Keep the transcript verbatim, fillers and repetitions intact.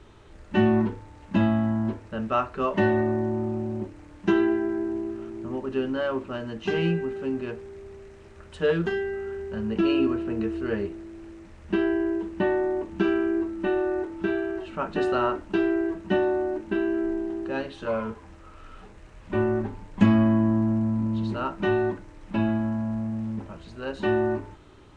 then back up. And what we're doing there, we're playing the G with finger two and the E with finger three. Just practice that. Okay, so just that. Practice this.